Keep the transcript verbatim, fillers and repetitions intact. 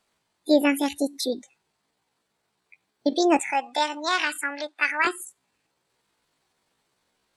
des incertitudes. Et puis notre dernière assemblée de paroisse,